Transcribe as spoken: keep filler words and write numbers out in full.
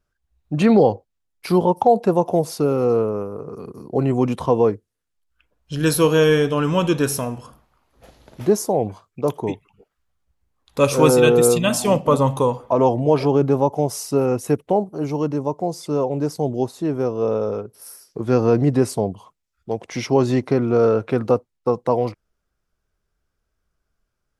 Dis-moi, tu auras quand tes vacances euh, au niveau du travail? Je les aurai dans le mois de décembre. Décembre, Oui. d'accord. T'as choisi la Euh, destination, m- pas encore. alors moi j'aurai des vacances euh, septembre et j'aurai des vacances euh, en décembre aussi vers, euh, vers euh, mi-décembre. Donc tu choisis quelle, euh, quelle date t'a- t'arrange.